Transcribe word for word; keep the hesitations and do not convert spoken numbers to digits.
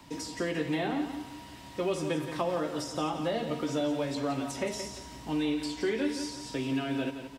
Extruded now. There was a bit of colour at the start there because they always run a test on the extruders, so you know that it